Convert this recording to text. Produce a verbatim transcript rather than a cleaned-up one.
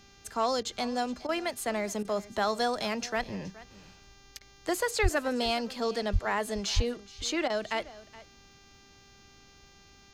College and the employment centers in both Belleville and Trenton. The sisters of a man killed in a brazen shoot, shootout at